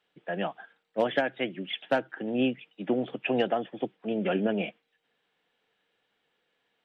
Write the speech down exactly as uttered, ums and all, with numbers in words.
있다며 러시아 제육십사 근위기동소총여단 소속 군인 열 명에